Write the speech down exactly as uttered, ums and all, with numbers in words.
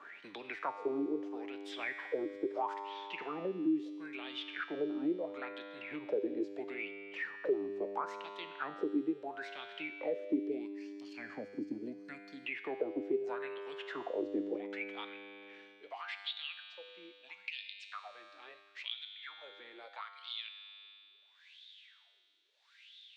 Die Bundesstadt Köln wurde zweitstärkste Kraft. Die Grünen lösten leicht Stimmen ein und landeten hinter der S P D. Klar, verpasst hat den Einzug in den Bundestag die F D P. Parteichef Christian Lindner kündigte daraufhin seinen Rückzug aus der Politik an. Überraschend stark zog die Linke ins Parlament ein. Vor allem junge Wähler gaben ihr